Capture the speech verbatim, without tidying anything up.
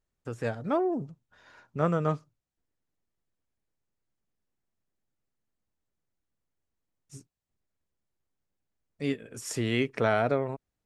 O sea, no, no, no, no. Y, sí, claro.